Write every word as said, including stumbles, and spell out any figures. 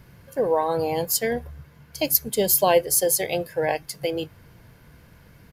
the wrong answer. It takes them to a slide that says they're incorrect. They need